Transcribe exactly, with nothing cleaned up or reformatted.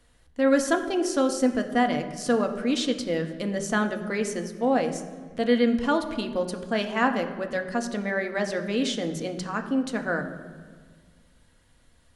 There was something so sympathetic, so appreciative in the sound of Grace's voice that it impelled people to play havoc with their customary reservations in talking to her.